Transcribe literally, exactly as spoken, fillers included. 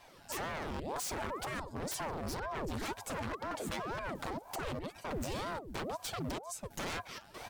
Direct